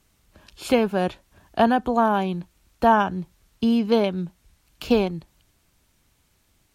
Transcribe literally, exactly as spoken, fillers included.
Llyfr, yn y blaen, dan, i ddim, cyn.